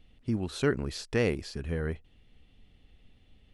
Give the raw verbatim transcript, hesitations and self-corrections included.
"He will certainly stay," said Harry.